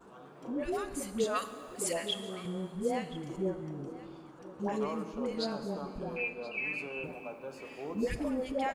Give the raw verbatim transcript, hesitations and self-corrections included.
Le vingt-sept juin, messagerie mondiale. Le communicat